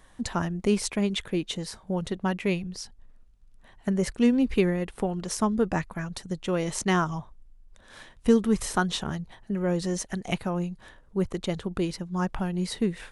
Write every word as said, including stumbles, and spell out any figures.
time these strange creatures haunted my dreams, and this gloomy period formed a sombre background to the joyous now, filled with sunshine and roses and echoing with the gentle beat of my pony's hoof.